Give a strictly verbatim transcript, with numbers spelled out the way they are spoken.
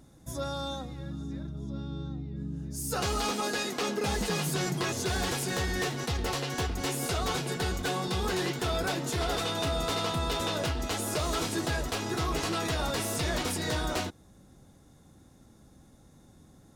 Салам алейкум, братья, ближайся. Салам тебе, Талу и Карачай. Салам тебе, дружная Осетия.